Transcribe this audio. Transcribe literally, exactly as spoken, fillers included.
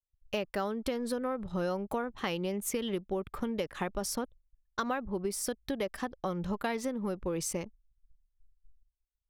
একাউণ্টেণ্টজনৰ ভয়ংকৰ ফাইনেঞ্চিয়েল ৰিপৰ্টখন দেখাৰ পাছত আমাৰ ভৱিষ্যতটো দেখাত অন্ধকাৰ যেন হৈ পৰিছে।